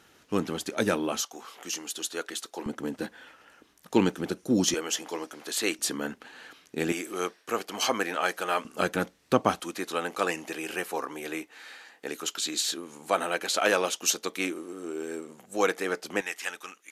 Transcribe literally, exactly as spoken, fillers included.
luontevasti ajanlasku. Kysymys tuosta jakeesta kolmekymmentä, kolmekymmentäkuusi ja myöskin kolmekymmentäseitsemän. Eli profeetta Muhammedin aikana, aikana tapahtui tietynlainen kalenterireformi, eli, eli koska siis vanhanaikaisessa ajanlaskussa toki vuodet eivät menneet ihan niin kuin